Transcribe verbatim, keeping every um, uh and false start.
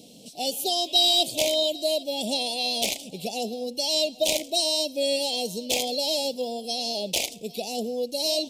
اعصاب خورده به هم کهو دل پر بابه از ناله و غم کهو دل